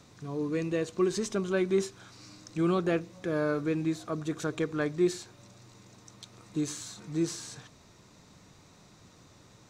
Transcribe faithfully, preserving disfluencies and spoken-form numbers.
Now when there's pulley systems like this, you know that uh, when these objects are kept like this, this this